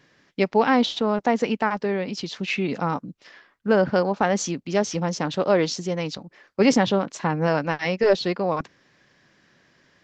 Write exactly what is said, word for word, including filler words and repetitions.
也不爱说带着一大堆人一起出去啊、乐呵。我反正喜比较喜欢享受二人世界那种。我就想说，惨了，哪一个谁跟我